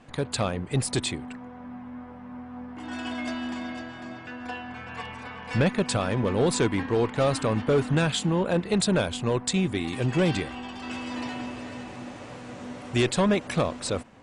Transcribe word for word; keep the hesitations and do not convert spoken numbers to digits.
Time Institute. Mecca Time will also be broadcast on both national and international T V and radio. The atomic clocks are